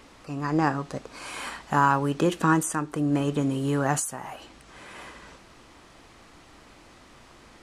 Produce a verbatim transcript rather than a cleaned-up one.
I know, but uh, we did find something made in the U S A.